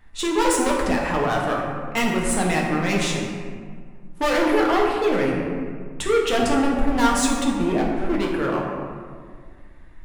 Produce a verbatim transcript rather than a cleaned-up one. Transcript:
She was looked at, however, and with some admiration, for in her own hearing two gentlemen pronounced her to be a pretty girl.